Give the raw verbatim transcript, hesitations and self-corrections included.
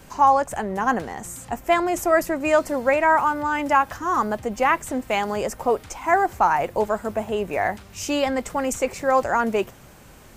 Alcoholics Anonymous. A family source revealed to radar online dot com that the Jackson family is, quote, terrified over her behavior. She and the twenty-six-year-old are on vacation